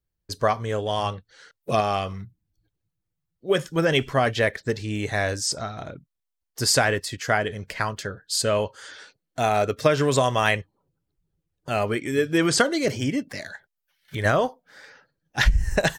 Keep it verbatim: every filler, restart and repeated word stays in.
has brought me along um, with with any project that he has uh, decided to try to encounter. So uh, the pleasure was all mine. Uh, we, it, it was starting to get heated there, you know?